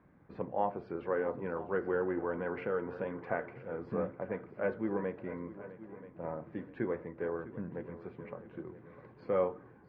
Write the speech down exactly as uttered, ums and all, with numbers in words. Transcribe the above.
some offices right up, you know, right where we were, and they were sharing the same tech as uh, I think as we were making uh, Thief two. I think they were making System Shock two. So